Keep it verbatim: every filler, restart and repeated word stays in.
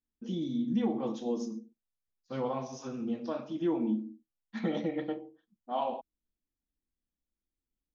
第六个桌子，所以我当时是年段第六名。然后